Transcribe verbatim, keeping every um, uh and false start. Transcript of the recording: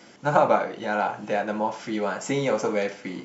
no lah but ya lah they are the more free one Xin-Yi also very free